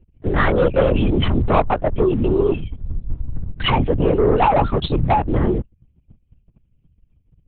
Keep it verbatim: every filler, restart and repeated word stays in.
นานี่ก็ยังเห็นทำตัวปกติดีใครจะไปรู้แล้วว่าเขาคิดแบบนั้น